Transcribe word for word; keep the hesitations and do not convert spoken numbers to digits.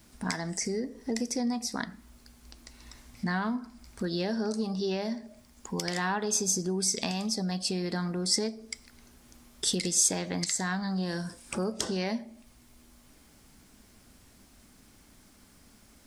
bottom two, hook it to the next one. Now put your hook in here, pull it out. This is the loose end, so make sure you don't lose it. Keep it safe and sound on your hook here.